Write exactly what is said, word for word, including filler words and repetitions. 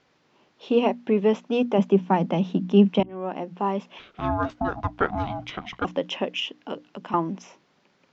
He had previously testified that he gave general advice and was not the person in charge of the church's accounts.